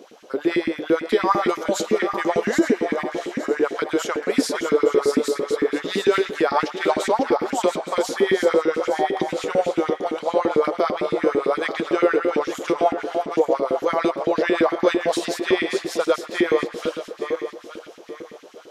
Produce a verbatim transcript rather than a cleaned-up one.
Les, le terrain, le foncier a été vendu, il n'y a pas de surprise, c'est le, le Lidl qui a racheté l'ensemble. Nous sommes passés euh, en commission de contrôle à Paris euh, avec Lidl pour justement pour, euh, voir le projet, en quoi il consistait et s'il s'adaptait euh,